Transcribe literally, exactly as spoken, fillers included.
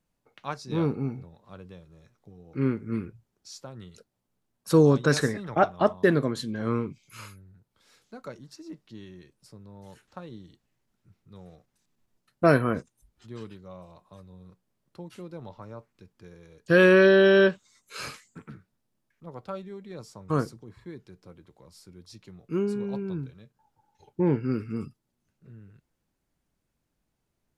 アジアのあれだよね、うんうん、こう、うんうん、下にそう確かにあ合ってんのかもしれない、うんうん、なんか一時期そのタイの料理が、はいはい、あの東京でも流行ってて、へーなんかタイ料理屋さんがすごい増えてたりとかする時期もすごいあったんだよね。うんうんうん。うん